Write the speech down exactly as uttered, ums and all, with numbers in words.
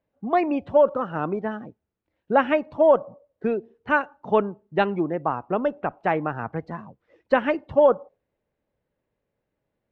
ไม่มีโทษก็หาไม่ได้และให้โทษคือถ้าคนยังอยู่ในบาปแล้วไม่กลับใจมาหาพระเจ้าจะให้โทษ